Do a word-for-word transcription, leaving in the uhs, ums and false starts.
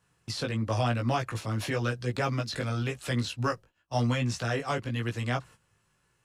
sitting behind a microphone feel that the government's going to let things rip on Wednesday, open everything up,